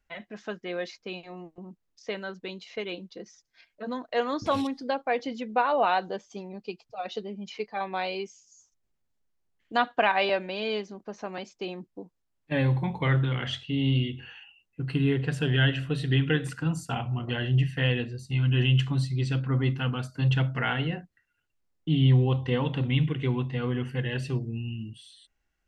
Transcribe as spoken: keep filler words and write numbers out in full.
né, para fazer. Eu acho que tem um, cenas bem diferentes. Eu não, eu não sou muito da parte de balada, assim. O que, que tu acha da gente ficar mais na praia mesmo, passar mais tempo? É, eu concordo. Eu acho que eu queria que essa viagem fosse bem para descansar, uma viagem de férias, assim, onde a gente conseguisse aproveitar bastante a praia e o hotel também, porque o hotel ele oferece alguns